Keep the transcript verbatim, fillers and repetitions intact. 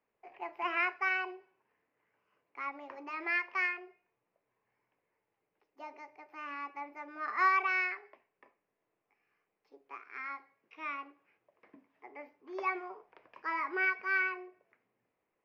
kesehatan. Kami udah makan. Jaga kesehatan semua orang. Kita akan terus diam kalau makan.